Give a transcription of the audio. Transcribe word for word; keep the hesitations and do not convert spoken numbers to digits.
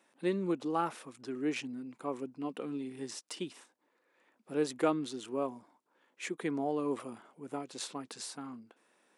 An inward laugh of derision uncovered not only his teeth, but his gums as well, shook him all over without the slightest sound.